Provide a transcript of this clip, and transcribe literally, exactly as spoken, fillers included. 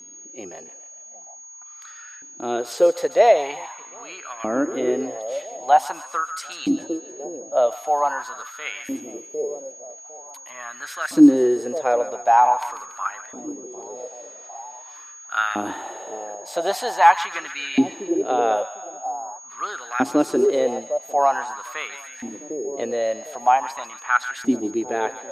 Amen. Uh, so today, we are in lesson thirteen of Forerunners of the Faith. And this lesson is entitled The Battle for the Bible. Uh, so this is actually going to be uh, really the last lesson in Forerunners of the Faith. And then, from my understanding, Pastor Steve will be back